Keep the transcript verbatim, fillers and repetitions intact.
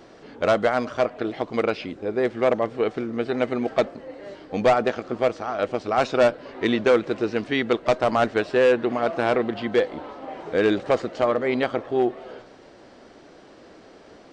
رابعا خرق الحكم الرشيد، هذا في الأربعة في مازلنا في المقدمة. ومن بعد يخرق الفصل عشرة اللي الدولة تلتزم فيه بالقطع مع الفساد ومع التهرب الجبائي. الفصل تسعة وأربعين يخرقوا